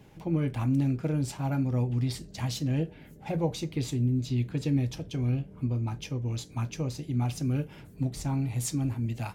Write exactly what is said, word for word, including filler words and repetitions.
품을 담는 그런 사람으로 우리 자신을 회복시킬 수 있는지 그 점에 초점을 한번 맞추어, 맞추어서 이 말씀을 묵상했으면 합니다.